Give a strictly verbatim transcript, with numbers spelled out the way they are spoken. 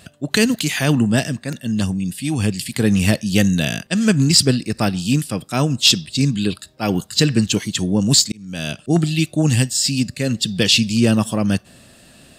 وكانوا كيحاولوا ما امكن انهم ينفيوا هذه الفكره نهائيا. اما بالنسبه للايطاليين فبقاو متشبتين باللي القطاوي قتل بنته حيت هو مسلم، وباللي يكون هذا السيد كان تبع شي ديانه اخرى ما